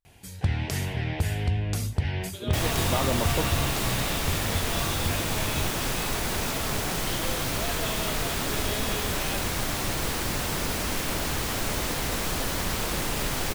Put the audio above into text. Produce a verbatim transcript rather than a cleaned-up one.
بعد ما تحط